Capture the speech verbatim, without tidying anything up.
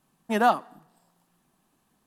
it up.